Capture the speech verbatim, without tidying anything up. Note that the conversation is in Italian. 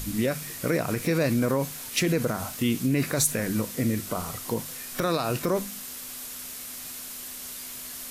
famiglia reale che vennero celebrati nel castello e nel parco. Tra l'altro